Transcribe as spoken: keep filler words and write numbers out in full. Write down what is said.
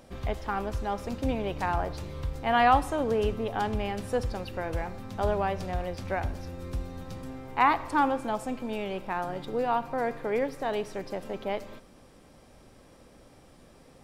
at Thomas Nelson Community College, and I also lead the Unmanned Systems program, otherwise known as drones. At Thomas Nelson Community College, we offer a career study certificate